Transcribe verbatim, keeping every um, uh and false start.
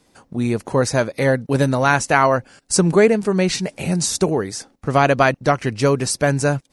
We, of course, have aired within the last hour some great information and stories provided by Doctor Joe Dispenza,